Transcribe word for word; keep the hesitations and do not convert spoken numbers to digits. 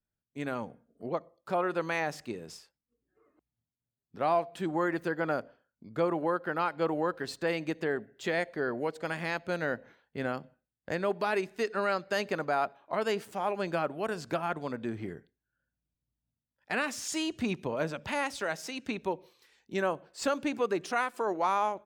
you know, what color their mask is. They're all too worried if they're going to go to work or not go to work or stay and get their check or what's going to happen or, you know. And nobody sitting around thinking about, are they following God? What does God want to do here? And I see people, as a pastor, I see people, you know, some people, they try for a while